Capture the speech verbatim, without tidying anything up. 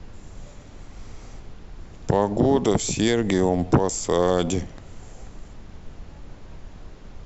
погода в сергиевом посаде